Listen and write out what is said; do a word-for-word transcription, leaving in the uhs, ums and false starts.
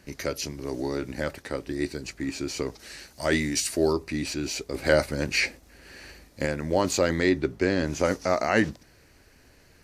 It cuts into the wood and have to cut the eighth inch pieces. So I used four pieces of half inch. And once I made the bends, I, I, I